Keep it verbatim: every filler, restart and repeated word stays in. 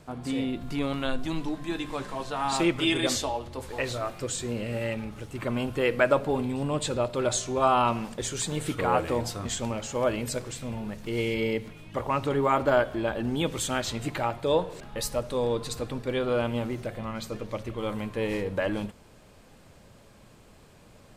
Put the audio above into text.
Di, sì. di, un, di un dubbio, di qualcosa sì, di irrisolto forse. Esatto, sì, eh, praticamente beh, dopo ognuno ci ha dato la sua, il suo significato, sua insomma la sua valenza a questo nome. E per quanto riguarda la, il mio personale significato, è stato, c'è stato un periodo della mia vita che non è stato particolarmente bello.